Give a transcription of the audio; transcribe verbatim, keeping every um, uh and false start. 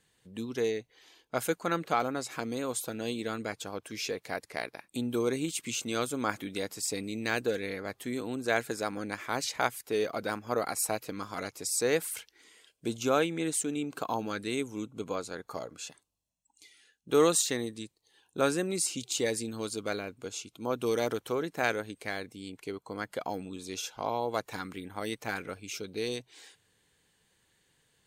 دوره و فکر کنم تا الان از همه استانهای ایران بچه ها توی شرکت کردن. این دوره هیچ پیش نیاز و محدودیت سنی نداره و توی اون ظرف زمان هشت هفته آدم ها رو از سطح مهارت صفر به جایی میرسونیم که آماده ورود به بازار کار میشن. درست شنیدید. لازم نیست هیچی از این حوزه بلد باشید. ما دوره رو طوری طراحی کردیم که به کمک آموزش ها و تمرین های طراحی شده